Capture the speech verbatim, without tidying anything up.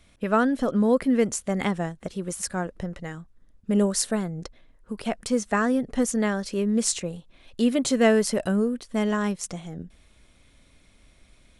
Ivan felt more convinced than ever that he was the Scarlet Pimpernel, Milor's friend, who kept his valiant personality a mystery, even to those who owed their lives to him.